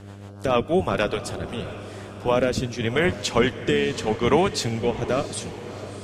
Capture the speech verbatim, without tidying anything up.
다고 말하던 사람이 부활하신 주님을 절대적으로 증거하다 준